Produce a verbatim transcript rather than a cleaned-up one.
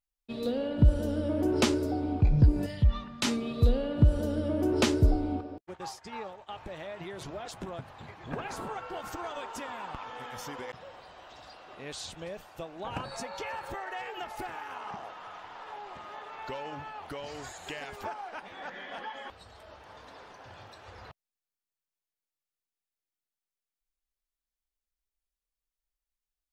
With the steal up ahead, here's Westbrook. Westbrook will throw it down. You can see that. Ish Smith, the lob to Gafford and the foul. Go, go, Gafford.